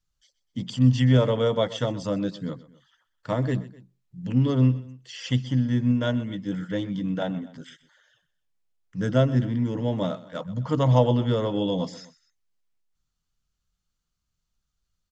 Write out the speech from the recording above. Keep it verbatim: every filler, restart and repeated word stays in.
ikinci bir arabaya bakacağımı zannetmiyorum. Kanka bunların şekillerinden midir, renginden midir? Nedendir bilmiyorum ama ya bu kadar havalı bir araba olamaz.